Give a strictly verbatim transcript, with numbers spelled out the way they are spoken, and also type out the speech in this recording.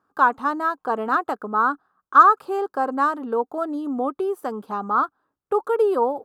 કાંઠાના કર્ણાટકમાં આ ખેલ કરનાર લોકોની મોટી સંખ્યામાં ટુકડીઓ